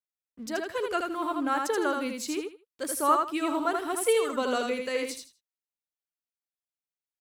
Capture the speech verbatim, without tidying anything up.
जखन कखनो हम नाचय लगैत छी तऽ सभ कियो हमर हँसी उड़बय लगैत अछि।